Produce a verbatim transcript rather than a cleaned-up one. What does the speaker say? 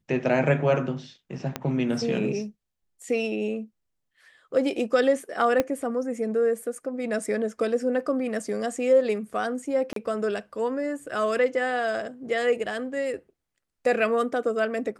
te trae recuerdos, esas combinaciones. Sí, sí. Oye, ¿y cuál es, ahora que estamos diciendo de estas combinaciones, cuál es una combinación así de la infancia que cuando la comes, ahora ya, ya de grande, te remonta totalmente?